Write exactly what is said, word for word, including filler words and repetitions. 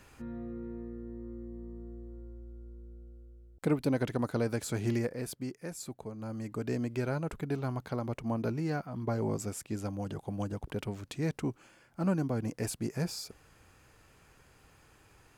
Karibu tena katika makala ya Kiswahili ya S B S. Uko nami Gode Migerano tukiendelea makala ambayo tumeandalia, ambayo wazasikiza moja kwa moja kupitia tovuti yetu anwani ambayo ni S B S